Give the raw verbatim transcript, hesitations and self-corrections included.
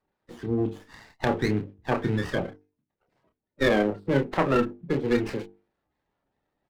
towards helping helping the seller. Yeah, so a couple of bits of interest.